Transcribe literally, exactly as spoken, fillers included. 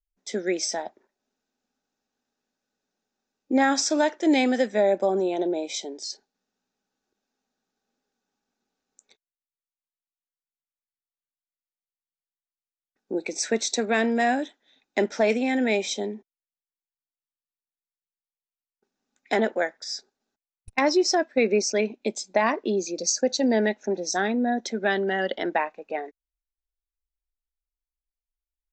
to reset. Now select the name of the variable in the animations. We can switch to run mode and play the animation, and it works. As you saw previously, it's that easy to switch a Mimic from design mode to run mode and back again.